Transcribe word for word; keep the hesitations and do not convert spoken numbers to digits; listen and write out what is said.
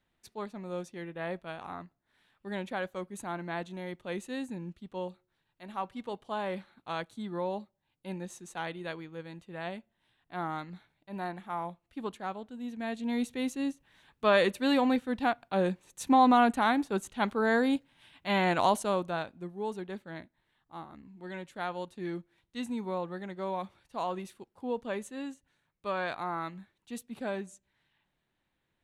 explore some of those here today, but um, we're going to try to focus on imaginary places and people and how people play a key role in this society that we live in today, um, and then how people travel to these imaginary spaces. But it's really only for te- a small amount of time, so it's temporary, and also the, the rules are different. Um, we're going to travel to Disney World. We're going to go to all these f- cool places, but um, just because